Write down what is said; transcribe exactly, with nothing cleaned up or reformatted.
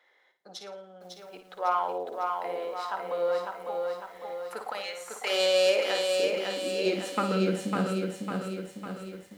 de um, de um ritual, ritual é, xamânico. Fui conhecer, assim, eles falando assim, falando assim, falando assim, falando assim.